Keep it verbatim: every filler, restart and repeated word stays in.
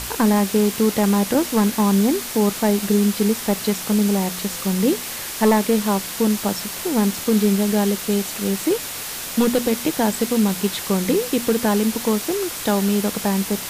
అలాగే two tomatoes, one onion, four five green chillies cut చేసుకొని ఇందులో యాడ్ చేసుకోండి. అలాగే హాఫ్ స్పూన్ పసుపు, one spoon ginger garlic paste వేసి మూత పెట్టి కాసేపు మగ్గించుకోండి. ఇప్పుడు తాలింపు కోసం స్టవ్ మీద ఒక ప్యాన్ పెట్టి